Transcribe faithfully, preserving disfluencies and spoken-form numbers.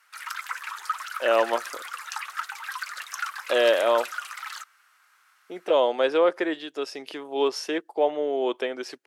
É uma... É, é uma... Então, mas eu acredito assim que você, como tendo esse